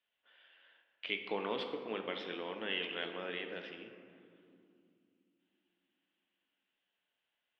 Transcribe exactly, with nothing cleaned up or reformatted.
Que conozco como el Barcelona y el Real Madrid, así.